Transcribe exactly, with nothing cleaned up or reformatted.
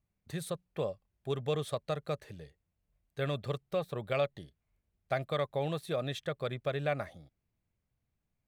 ବୋଧିସତ୍ତ୍ୱ ପୂର୍ବରୁ ସତର୍କ ଥିଲେ, ତେଣୁ ଧୂର୍ତ୍ତ ଶୃଗାଳଟି, ତାଙ୍କର କୌଣସି ଅନିଷ୍ଟ କରିପାରିଲା ନାହିଁ ।